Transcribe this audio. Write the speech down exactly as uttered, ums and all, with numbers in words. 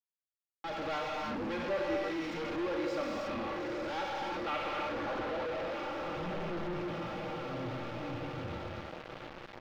अथवा नोभेम्बरदेखि फेब्रुअरीसम्म रात तातो